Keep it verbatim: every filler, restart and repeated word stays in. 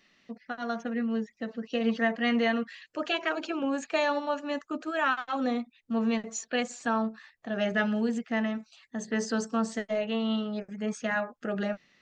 Falar sobre música, porque a gente vai aprendendo, porque acaba que música é um movimento cultural, né? Um movimento de expressão através da música, né? As pessoas conseguem evidenciar problemas